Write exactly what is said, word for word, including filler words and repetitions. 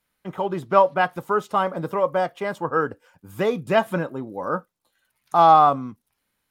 Cody's belt back the first time and the throw it back chants were heard. They definitely were. Um,